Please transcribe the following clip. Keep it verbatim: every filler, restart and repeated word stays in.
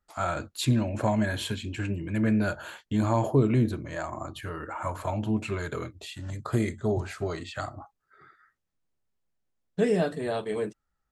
呃金融方面的事情，就是你们那边的银行汇率怎么样啊？就是还有房租之类的问题，你可以跟我说一下吗？可以啊，可以啊，没问题。